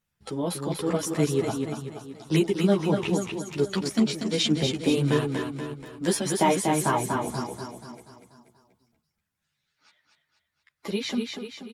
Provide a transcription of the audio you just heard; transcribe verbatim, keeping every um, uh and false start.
Lietuvos kultūros taryba. Leidykla Hubris, du tūkstančiai dvidešimt penktieji metai. Visos teisės saugomos.